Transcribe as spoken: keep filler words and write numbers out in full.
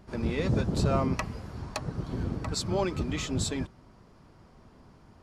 in the air, but um, this morning conditions seem